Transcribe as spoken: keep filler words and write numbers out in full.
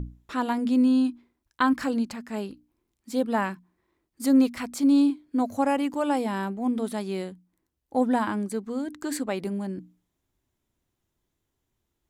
फालांगिनि आंखालनि थाखाय जेब्ला जोंनि खाथिनि नखरारि गलाया बन्द जायो, अब्ला आं जोबोद गोसो बायदोंमोन।